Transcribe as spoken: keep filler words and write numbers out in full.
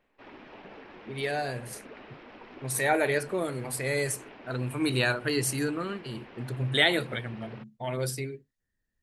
Irías, no sé, hablarías con, no sé, es- algún familiar fallecido, ¿no? Y en tu cumpleaños, por ejemplo, ¿no? O algo así.